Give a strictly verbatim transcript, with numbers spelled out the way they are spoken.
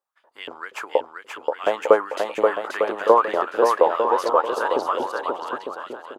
In ritual, in ritual, I enjoy routine, predictability, and this much as anyone, as anyone, as anyone.